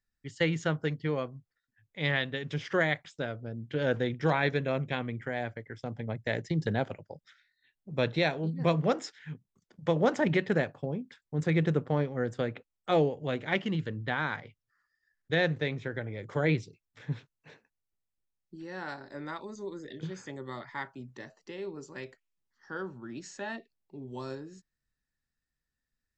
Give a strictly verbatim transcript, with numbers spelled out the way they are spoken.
You say something to them, and it distracts them, and uh, they drive into oncoming traffic or something like that. It seems inevitable. But yeah, yeah, but once, but once I get to that point, once I get to the point where it's like, oh, like I can even die, then things are going to get crazy. Yeah, and that was what was interesting about Happy Death Day was like her reset was